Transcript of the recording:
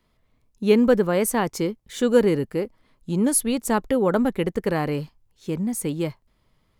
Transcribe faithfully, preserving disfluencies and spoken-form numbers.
எண்பது வயசாச்சு, சுகர் இருக்கு, இன்னும் ஸ்வீட் சாப்பிட்டு உடம்ப கெடுத்துக்கிறாரே, என்ன செய்ய?